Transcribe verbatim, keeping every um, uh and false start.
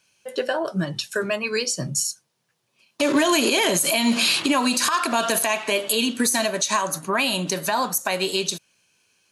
development for many reasons. It really is. And, you know, we talk about the fact that eighty percent of a child's brain develops by the age of